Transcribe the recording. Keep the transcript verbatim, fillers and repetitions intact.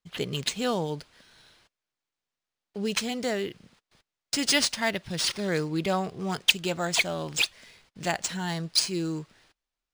that needs healed, we tend to to just try to push through. We don't want to give ourselves that time to